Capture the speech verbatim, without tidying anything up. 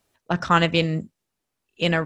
are kind of in, in a